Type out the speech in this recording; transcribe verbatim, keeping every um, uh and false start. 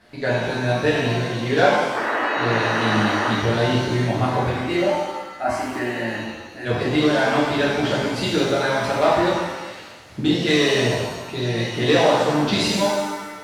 y Carolina Berni y Librar, eh, y, y por ahí estuvimos más competitivos, así que el objetivo era no tirar puya al principio, tratar de avanzar rápido. Vi que, que, que Leo avanzó muchísimo,